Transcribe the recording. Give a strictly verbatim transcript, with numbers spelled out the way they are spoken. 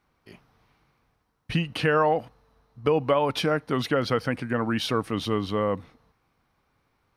Pete Carroll, Bill Belichick, those guys I think are going to resurface as uh,